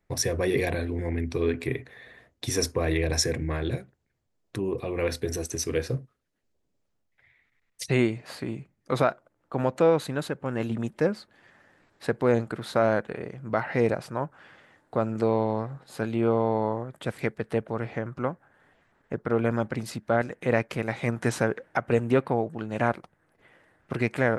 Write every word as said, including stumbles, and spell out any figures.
O sea, va a llegar algún momento de que quizás pueda llegar a ser mala. ¿Tú alguna vez pensaste sobre eso? Sí, sí. O sea, como todo, si no se pone límites, se pueden cruzar eh, barreras, ¿no? Cuando salió ChatGPT, por ejemplo, el problema principal era que la gente sab- aprendió cómo vulnerarlo. Porque claro,